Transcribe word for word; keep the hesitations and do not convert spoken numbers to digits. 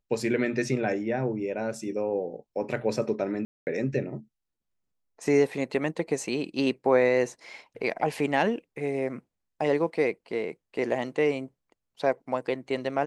posiblemente sin la I A hubiera sido otra cosa totalmente diferente, ¿no? Sí, definitivamente que sí. Y pues eh, al final em, hay algo que, que, que la gente, in- o sea, como que entiende mal,